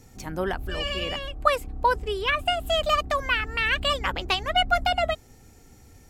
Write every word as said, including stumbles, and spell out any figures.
echando la flojera. Pues podrías decirle a tu mamá que el noventa y nueve punto nueve